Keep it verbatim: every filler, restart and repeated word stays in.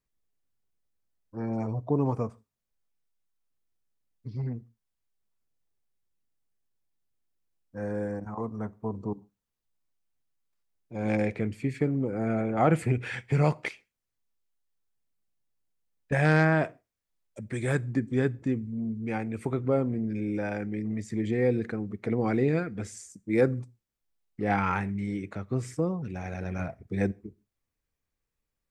آه، هكون مطاطا. آه، هقول لك برضو. آه، كان في فيلم، آه، عارف هرقل ده؟ بجد بجد، يعني فكك بقى من ال- من الميثولوجيا اللي كانوا بيتكلموا عليها، بس بجد يعني كقصة، لا لا لا لا بجد.